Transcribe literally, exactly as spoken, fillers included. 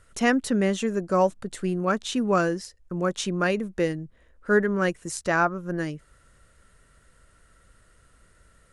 attempt to measure the gulf between what she was and what she might have been hurt him like the stab of a knife.